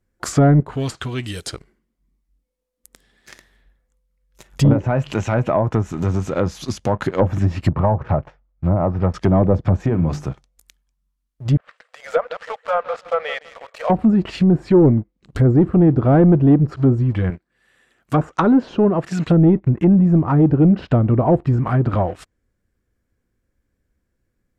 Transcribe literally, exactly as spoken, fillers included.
seinen Kurs korrigierte. Die das heißt, das heißt auch, dass, dass es Spock offensichtlich gebraucht hat. Ne? Also, dass genau das passieren musste. Die, die gesamte Flugbahn des Planeten und die offensichtliche Mission, Persephone drei mit Leben zu besiedeln, was alles schon auf diesem Planeten in diesem Ei drin stand oder auf diesem Ei drauf,